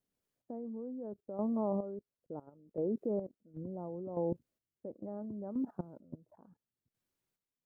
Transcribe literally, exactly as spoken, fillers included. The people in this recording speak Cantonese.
細妹約左我去藍地嘅五樓路食晏飲下午茶